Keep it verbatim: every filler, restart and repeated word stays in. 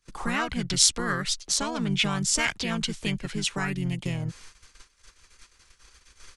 The crowd had dispersed. Solomon John sat down to think of his writing again.